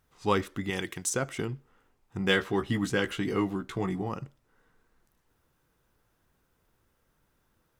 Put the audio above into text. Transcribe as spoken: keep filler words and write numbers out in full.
life began at conception, and therefore he was actually over twenty-one.